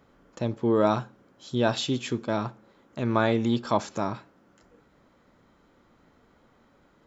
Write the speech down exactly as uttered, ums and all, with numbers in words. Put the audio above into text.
Tempura Hiyashi Chuka and Maili Kofta